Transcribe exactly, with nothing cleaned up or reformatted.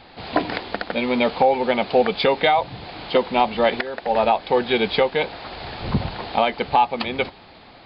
Then when they're cold, we're going to pull the choke out. Choke knob's right here. Pull that out towards you to choke it. I like to pop them into